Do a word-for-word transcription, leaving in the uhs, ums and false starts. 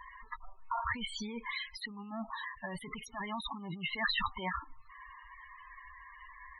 apprécier ce moment, euh, cette expérience qu'on est venu faire sur Terre.